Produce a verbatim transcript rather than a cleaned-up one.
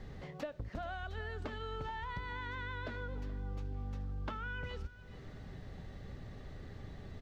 The colors of